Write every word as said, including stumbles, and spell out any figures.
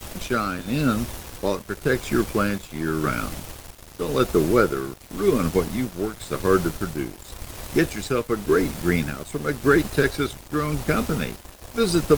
shine in while it protects your plants year-round. Don't let the weather ruin what you've worked so hard to produce. Get yourself a great greenhouse from a great Texas-grown company. Visit the